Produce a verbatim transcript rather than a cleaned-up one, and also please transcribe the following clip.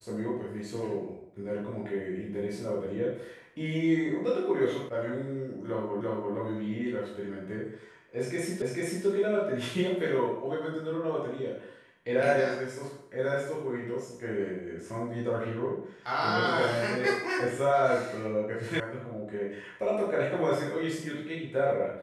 amigo preciso tener como que interés en la batería. Y un dato curioso, también lo, lo, lo viví, lo experimenté, es que sí, es que sí toqué la batería, pero obviamente no era una batería. Era de Era. estos, era de estos jueguitos que son Guitar Hero, que Ah, prácticamente, exacto, que prácticamente como que para tocar es como decir, oye, sí, yo toqué guitarra.